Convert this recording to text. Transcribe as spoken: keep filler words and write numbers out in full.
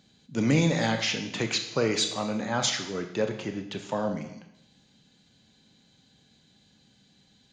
The main action takes place on an asteroid dedicated to farming.